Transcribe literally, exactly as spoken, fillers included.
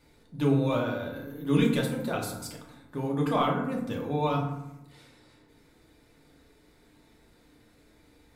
då, då lyckas du inte i Allsvenskan. Då, då klarar du det inte. Och